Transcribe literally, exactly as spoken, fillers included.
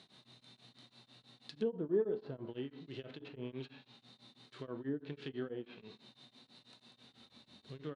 To build the rear assembly, we have to change to our rear configuration. Going to our